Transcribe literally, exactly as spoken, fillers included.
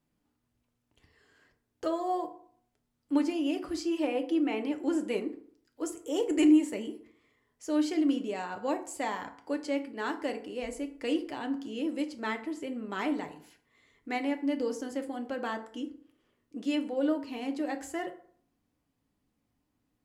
तो मुझे ये खुशी है कि मैंने उस दिन, उस एक दिन ही सही, सोशल मीडिया, व्हाट्सएप को चेक ना करके ऐसे कई काम किए विच मैटर्स इन माई लाइफ। मैंने अपने दोस्तों से फ़ोन पर बात की। ये वो लोग हैं जो अक्सर